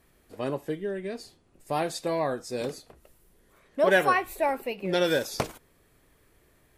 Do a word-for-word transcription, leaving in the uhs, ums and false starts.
Vinyl figure, I guess. Five star, it says. No Whatever. five star figure. None of this.